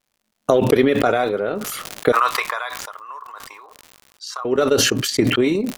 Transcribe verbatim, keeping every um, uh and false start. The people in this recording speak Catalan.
El primer paràgraf, que no té caràcter normatiu, s'haurà de substituir